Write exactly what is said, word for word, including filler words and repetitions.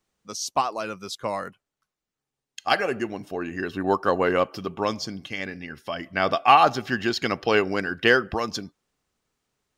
the spotlight of this card. I got a good one for you here as we work our way up to the Brunson Cannonier fight. Now, the odds, if you're just going to play a winner, Derek Brunson